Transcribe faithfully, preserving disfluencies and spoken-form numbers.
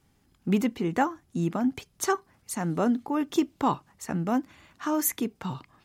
미드필더, 이 번 피처, 삼 번 골키퍼, 삼 번 하우스키퍼.